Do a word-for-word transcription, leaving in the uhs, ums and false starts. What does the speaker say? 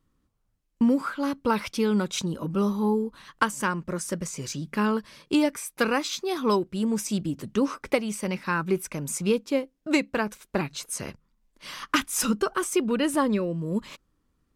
Muchla plachtil noční oblohou a sám pro sebe si říkal, jak strašně hloupý musí být duch, který se nechá v lidském světě vyprat v pračce. A co to asi bude za ňoumu,